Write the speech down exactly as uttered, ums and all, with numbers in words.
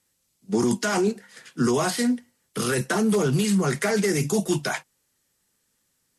brutal, lo hacen retando al mismo alcalde de Cúcuta.